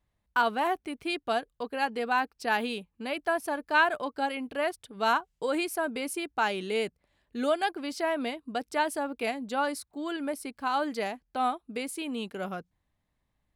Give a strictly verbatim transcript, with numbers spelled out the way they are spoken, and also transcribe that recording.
आ वैह तिथि पर ओकरा देबाक चाही नहि तँ सरकार ओकर इंटरेस्ट वा ओहिसँ बेसी पाइ लेत। लोनक विषयमे बच्चासबकेँ जँ इस्कूलमे सिखाओल जाय तँ बेसी नीक रहत।